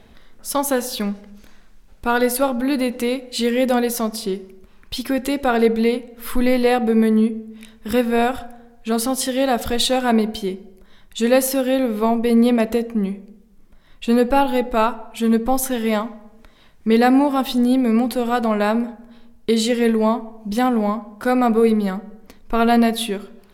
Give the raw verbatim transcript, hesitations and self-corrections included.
Sensation. Par les soirs bleus d'été, j'irai dans les sentiers. Picoté par les blés, fouler l'herbe menue. Rêveur, j'en sentirai la fraîcheur à mes pieds. Je laisserai le vent baigner ma tête nue. Je ne parlerai pas, je ne penserai rien, mais l'amour infini me montera dans l'âme, et j'irai loin, bien loin, comme un bohémien, par la nature.